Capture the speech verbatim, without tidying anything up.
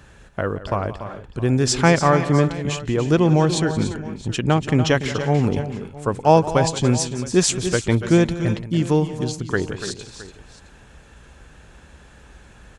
I replied, but in this high argument you should be a little more certain, and should not conjecture only, for of all questions this respecting good and evil is the greatest.